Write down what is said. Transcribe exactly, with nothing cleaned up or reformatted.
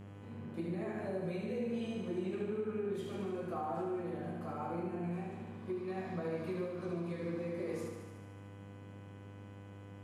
പിന്നെ മെയിൻലി എനിക്ക് വലിയൊരു ഇഷ്ടമുള്ളത് കാറ് വഴിയാണ്. കാറിൽ നിന്ന് അങ്ങനെ പിന്നെ ബൈക്കിലോട്ട് നോക്കിയപ്പോഴത്തേക്ക്